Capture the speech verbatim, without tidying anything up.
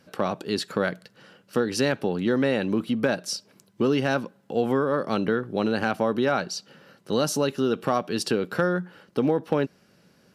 prop is correct. For example, your man, Mookie Betts. Will he have over or under one and a half R B Is? The less likely the prop is to occur, the more points